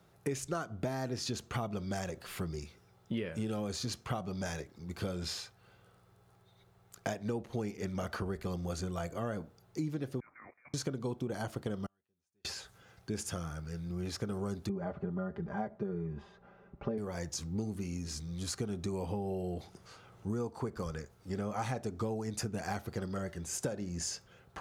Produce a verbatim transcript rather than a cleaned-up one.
It's not bad. It's just problematic for me. Yeah. You know, it's just problematic because at no point in my curriculum was it like, all right, even if it, we're just going to go through the African Americans this, this time, and we're just going to run through African American actors, playwrights, movies, and just going to do a whole real quick on it. You know, I had to go into the African American studies